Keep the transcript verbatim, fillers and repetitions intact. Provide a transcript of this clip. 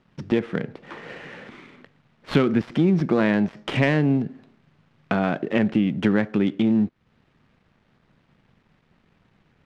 different. So the Skene's glands can uh, empty directly in